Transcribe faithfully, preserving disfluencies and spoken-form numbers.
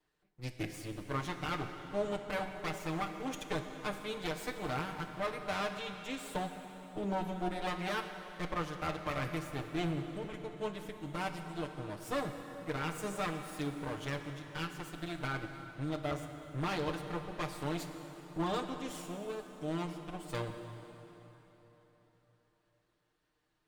de ter sido projetado com preocupação acústica a fim de assegurar a qualidade de som. O novo Murilo Aguiar é projetado para receber um público com dificuldade de locomoção, graças ao seu projeto de acessibilidade, uma das maiores preocupações quando de sua construção.